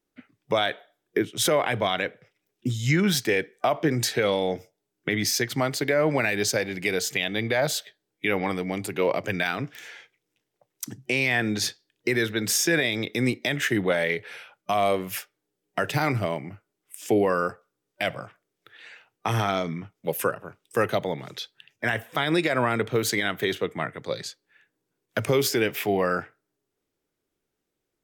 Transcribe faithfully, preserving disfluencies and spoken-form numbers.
but it, so I bought it, used it up until maybe six months ago when I decided to get a standing desk, you know, one of the ones that go up and down. And it has been sitting in the entryway of our townhome forever. Um, well, forever, for a couple of months. And I finally got around to posting it on Facebook Marketplace. I posted it for